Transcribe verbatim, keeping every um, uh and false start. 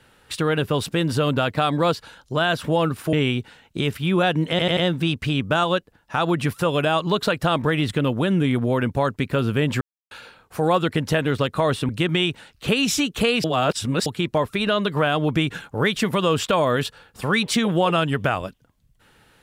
N F L Spin Zone dot com. Russ, last one for me. If you had an M V P ballot, how would you fill it out? Looks like Tom Brady's going to win the award in part because of injury. For other contenders like Carson, give me Casey Kasem. We'll keep our feet on the ground. We'll be reaching for those stars. Three, two, one on your ballot.